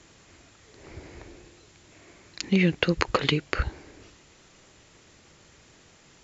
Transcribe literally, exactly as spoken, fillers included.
ютуб клипы